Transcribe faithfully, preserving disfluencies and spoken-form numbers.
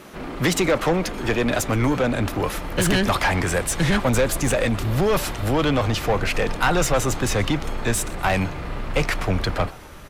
Wichtiger Punkt, wir reden erstmal nur über einen Entwurf. Es mhm. gibt noch kein Gesetz. Mhm. Und selbst dieser Entwurf wurde noch nicht vorgestellt. Alles, was es bisher gibt, ist ein Eckpunktepapier.